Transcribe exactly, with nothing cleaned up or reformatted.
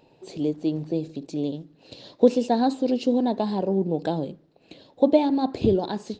tsheletseng tse fetileng. Ho hlisa ha Sorutsho hona ka hare ho noka ho beha maphelo a